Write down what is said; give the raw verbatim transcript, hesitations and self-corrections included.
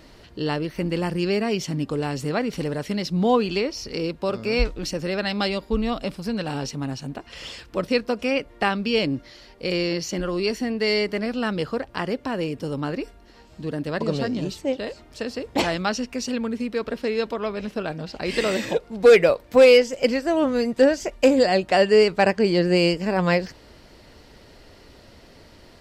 la Virgen de la Ribera y San Nicolás de Bari, celebraciones móviles eh, porque uh-huh. se celebran en mayo y en junio en función de la Semana Santa. Por cierto que también eh, se enorgullecen de tener la mejor arepa de todo Madrid durante varios años. Sí, sí, sí. Además es que es el municipio preferido por los venezolanos. Ahí te lo dejo. Bueno, pues en estos momentos el alcalde de Paracollos de Jarama